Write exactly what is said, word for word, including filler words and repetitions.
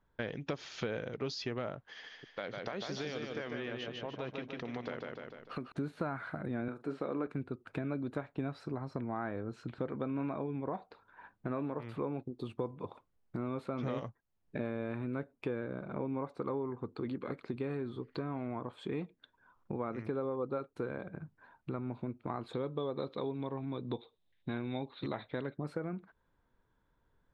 انت في روسيا بقى كنت كنت عايش ازاي ولا بتعمل ايه؟ عشان الحوار ده اكيد كان متعب. كنت لسه ح- يعني كنت لسه اقول لك انت كأنك بتحكي نفس اللي حصل معايا، بس الفرق بقى ان انا اول ما رحت انا اول ما رحت في مم. الاول ما كنتش بطبخ. انا مثلا ايه، اه. آه هناك آه اول ما رحت الاول كنت بجيب اكل جاهز وبتاع وما اعرفش ايه. وبعد مم. كده بقى بدأت آه لما كنت مع الشباب بقى بدأت اول مرة هم يطبخوا. يعني الموقف اللي احكي لك مثلا،